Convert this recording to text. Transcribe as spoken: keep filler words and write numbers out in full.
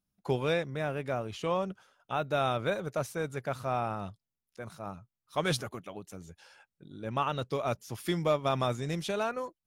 קורה מהרגע הראשון עד ה... ותעשה את זה ככה, תן לך חמש דקות לרוץ על זה. למען הצופים והמאזינים שלנו,